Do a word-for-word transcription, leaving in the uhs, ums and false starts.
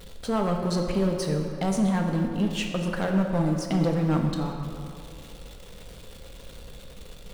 Tlaloc was appealed to as inhabiting each of the cardinal points and every mountaintop.